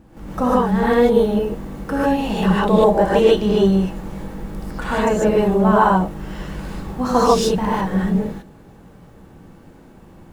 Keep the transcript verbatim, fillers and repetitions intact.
ก่อนหน้านี้ก็เห็นทำตัวปกติดีใครจะไปรู้ว่าว่าเขาคิดแบบนั้น